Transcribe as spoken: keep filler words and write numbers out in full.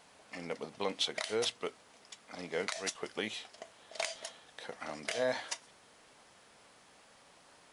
end up with a blunt second first, but there you go, very quickly cut around there.